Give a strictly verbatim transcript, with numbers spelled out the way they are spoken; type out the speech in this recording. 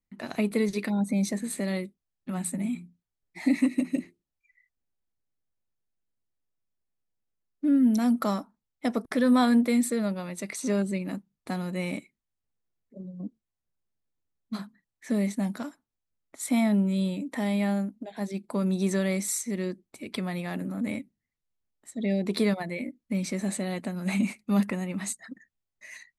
なんか空いてる時間は洗車させられますね。うん、なんか、やっぱ車運転するのがめちゃくちゃ上手になったので、うん、あ、そうです。なんか、線にタイヤの端っこを右ぞれするっていう決まりがあるので、それをできるまで練習させられたので上手くなりました。